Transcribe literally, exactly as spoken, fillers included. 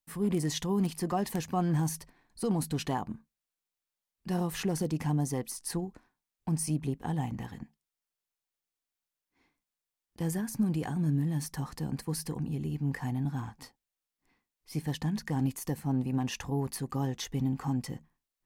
früh dieses Stroh nicht zu Gold versponnen hast, so musst du sterben.« Darauf schloss er die Kammer selbst zu, und sie blieb allein darin. Da saß nun die arme Müllerstochter und wusste um ihr Leben keinen Rat. Sie verstand gar nichts davon, wie man Stroh zu Gold spinnen konnte,